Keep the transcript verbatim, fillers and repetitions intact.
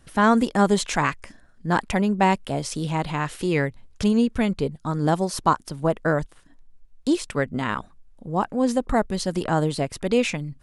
found the other's track, not turning back as he had half feared, cleanly printed on level spots of wet earth. Eastward now. What was the purpose of the other's expedition?